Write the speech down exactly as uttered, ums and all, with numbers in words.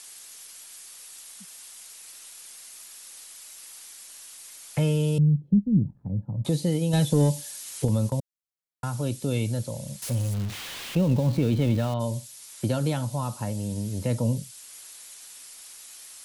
诶，其实也还好，就是应该说我们公司它会对那种，嗯，因为我们公司有一些比较比较量化排名，你在公